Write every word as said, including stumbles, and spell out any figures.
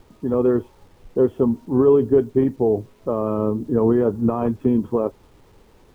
You know, there's there's some really good people. Um, you know, we had nine teams left